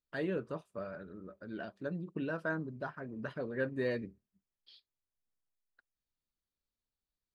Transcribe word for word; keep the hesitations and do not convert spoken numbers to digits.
ايوه تحفه، ال- الافلام دي كلها فعلا بتضحك بتضحك بجد يعني.